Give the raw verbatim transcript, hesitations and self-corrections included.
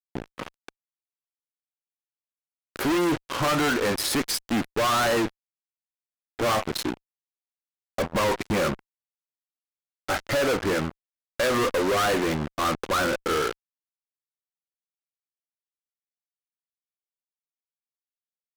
three hundred sixty-five prophecies about him ahead of him ever arriving on planet Earth.